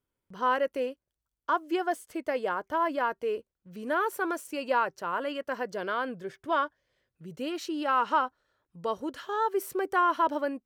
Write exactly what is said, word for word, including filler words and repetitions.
भारते अव्यवस्थितयातायाते विना समस्यया चालयतः जनान् दृष्ट्वा विदेशीयाः बहुधा विस्मिताः अभवन्।